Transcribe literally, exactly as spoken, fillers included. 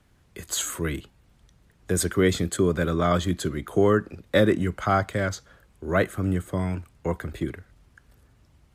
It's free. There's a creation tool that allows you to record and edit your podcast right from your phone or computer.